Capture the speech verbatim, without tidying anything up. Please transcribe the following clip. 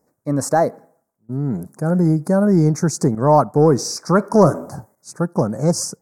in the state. Mm, going to be going to be interesting. Right, boys, Strickland. Strickland, S